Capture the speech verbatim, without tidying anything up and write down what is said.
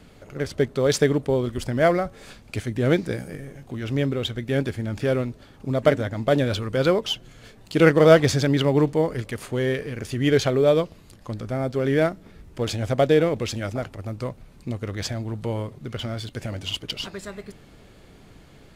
Respecto a este grupo del que usted me habla, que efectivamente, eh, cuyos miembros efectivamente financiaron una parte de la campaña de las europeas de Vox, quiero recordar que es ese mismo grupo el que fue eh, recibido y saludado con total naturalidad por el señor Zapatero o por el señor Aznar. Por tanto, no creo que sea un grupo de personas especialmente sospechosas. A pesar de que